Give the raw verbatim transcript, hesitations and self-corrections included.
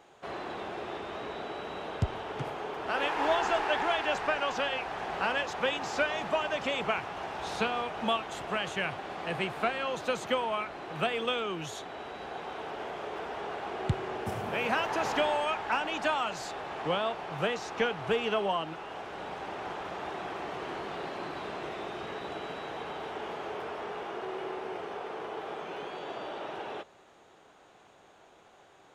And it wasn't the greatest penalty, and it's been saved by the keeper. So much pressure. If he fails to score, they lose. He had to score, and he does. Well, this could be the one.